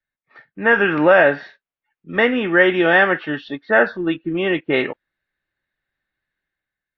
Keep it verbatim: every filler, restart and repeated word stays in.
Nevertheless, many radio amateurs successfully communicate